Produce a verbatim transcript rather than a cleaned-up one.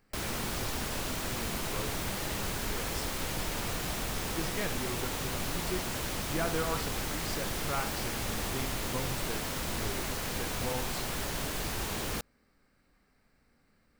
Because again, you know, the, the music, yeah, there are some preset tracks and big bones that, you know, that won't